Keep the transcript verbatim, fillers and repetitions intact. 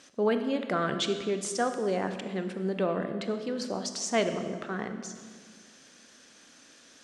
But when he had gone, she peered stealthily after him from the door until he was lost to sight among the pines.